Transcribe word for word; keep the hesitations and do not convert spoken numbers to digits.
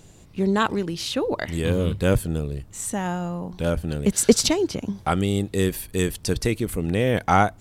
you're not really sure. Yeah, mm-hmm. definitely. So definitely, it's it's changing. I mean, if if to take it from there, I